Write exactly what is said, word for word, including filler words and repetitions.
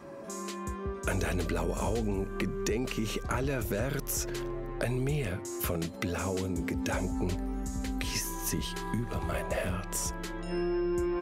An deine blauen Augen gedenk ich allerwärts, ein Meer von blauen Gedanken gießt sich über mein Herz.